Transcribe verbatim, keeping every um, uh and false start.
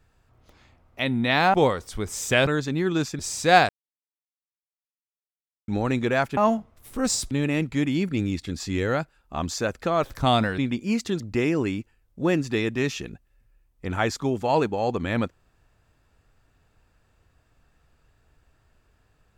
And now, sports with Seth, and you're listening to Seth. Good morning, good afternoon, for noon, and good evening, Eastern Sierra. I'm Seth Connor, the Eastern's Daily Wednesday edition. In high school volleyball, the Mammoth